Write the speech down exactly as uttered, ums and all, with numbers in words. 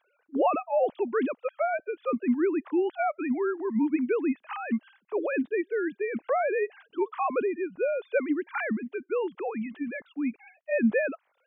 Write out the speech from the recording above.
Want to also bring up the fact that something really cool is happening where we're moving Billy's time to Wednesday, Thursday, and Friday to accommodate his uh, semi-retirement that Bill's going into next week. And then